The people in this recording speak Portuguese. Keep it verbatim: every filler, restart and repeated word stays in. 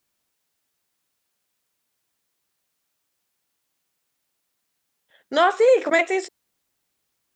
Nossa, e aí, como é que vocês